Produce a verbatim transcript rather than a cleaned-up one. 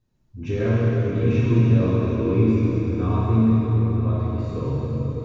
Jeff initially felt the place was nothing of what he saw.